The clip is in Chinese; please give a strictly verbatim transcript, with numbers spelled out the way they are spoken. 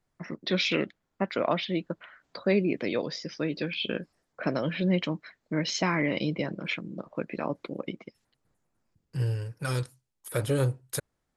就是它主要是一个推理的游戏，所以就是可能是那种就是吓人一点的什么的会比较多一点。嗯，那反正。